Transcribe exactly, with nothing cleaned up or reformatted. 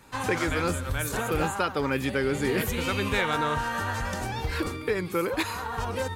Sai che sono, sono stata una gita così. Cosa vendevano? Pentole.